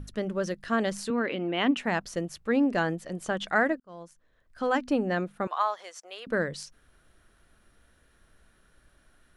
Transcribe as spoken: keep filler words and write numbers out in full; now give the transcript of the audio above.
husband was a connoisseur in man-traps and spring guns and such articles, collecting them from all his neighbors.